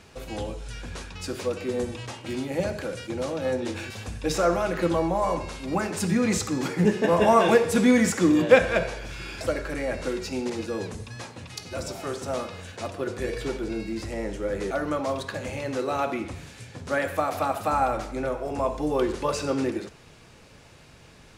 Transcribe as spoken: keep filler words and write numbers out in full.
for to fucking give me a haircut, you know? And it's ironic because my mom went to beauty school. My aunt went to beauty school. Yeah. Started cutting at thirteen years old. That's the first time I put a pair of clippers in these hands right here. I remember I was cutting hair in the lobby, right at five five five, you know, all my boys, busting them niggas.